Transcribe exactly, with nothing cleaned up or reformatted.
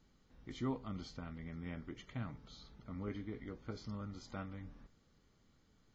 It's your understanding in the end which counts. And where do you get your personal understanding?